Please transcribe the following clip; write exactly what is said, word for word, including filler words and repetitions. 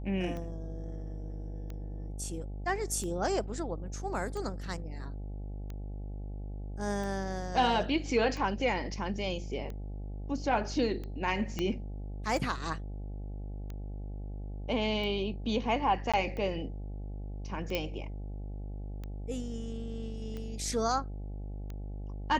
嗯，呃，企，但是企鹅也不是我们出门就能看见啊。呃，比企鹅常见，常见一些，不需要去南极。海獭。诶，比海獭再更常见一点。诶，蛇。啊，